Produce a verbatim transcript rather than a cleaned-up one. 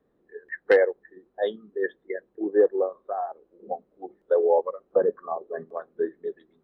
Espero que ainda este ano poder lançar o concurso da obra para que nós em ano dois mil e vinte